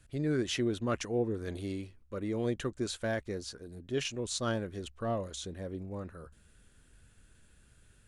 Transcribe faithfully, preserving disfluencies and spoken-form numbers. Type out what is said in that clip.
He knew that she was much older than he, but he only took this fact as an additional sign of his prowess in having won her.